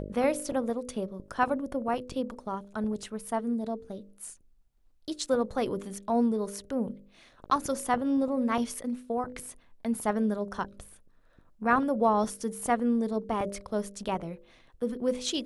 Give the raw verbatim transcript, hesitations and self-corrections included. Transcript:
There stood a little table covered with a white tablecloth on which were seven little plates, each little plate with its own little spoon, also seven little knives and forks, and seven little cups. Round the wall stood seven little beds close together, with sheets